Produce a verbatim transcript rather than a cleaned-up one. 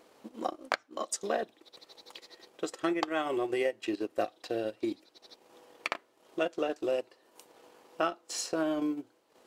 Lots of lead just hanging around on the edges of that uh, heap. Lead, lead, lead. That's um,